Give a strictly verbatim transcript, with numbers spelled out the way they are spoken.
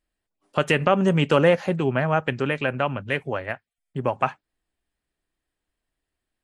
พอเจนปั๊บมันจะมีตัวเลขให้ดูไหมว่าเป็นตัวเลขแรนดอมเหมือนเลขหวยอะมีบอกปะ